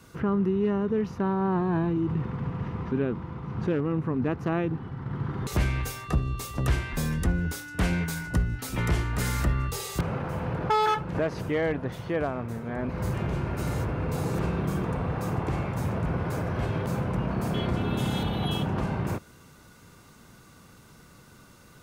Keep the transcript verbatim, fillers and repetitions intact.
from the other side. So that so I run from that side. That scared the shit out of me, man.